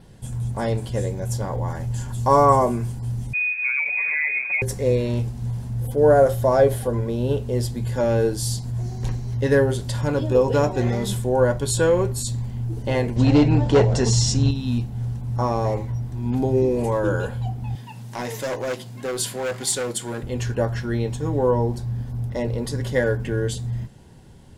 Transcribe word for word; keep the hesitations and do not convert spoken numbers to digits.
I am kidding, that's not why. Um, it's a four out of five from me is because there was a ton of build-up in those four episodes, and we didn't get to see um, more. I felt like those four episodes were an introductory into the world and into the characters,